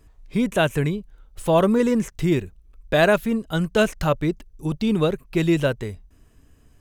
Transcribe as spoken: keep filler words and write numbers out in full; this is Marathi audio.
ही चाचणी फॉर्मेलिन स्थिर, पॅराफिन अंतहस्थापित ऊतींवर केली जाते.